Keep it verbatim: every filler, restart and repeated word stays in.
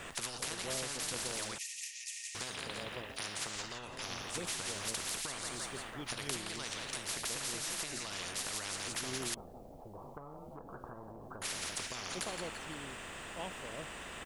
The volcanic which from the lower part which from good news like dandelions around the view from the front retaining from the bar. If I were to offer